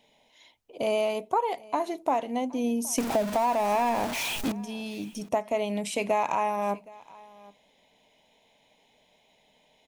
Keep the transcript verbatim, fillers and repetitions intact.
É, para, a gente para, né, de se comparar e de de estar querendo chegar a